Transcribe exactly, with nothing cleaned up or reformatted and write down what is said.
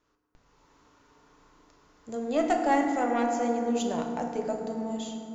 но мне такая информация не нужна а ты как думаешь